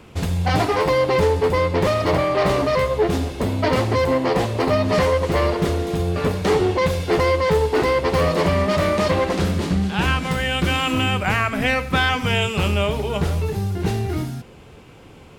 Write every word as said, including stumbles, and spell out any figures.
I'm a real gun lover, I'm a hellfire man, I know.